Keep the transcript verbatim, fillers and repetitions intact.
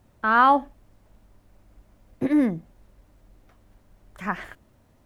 เอา ค่ะ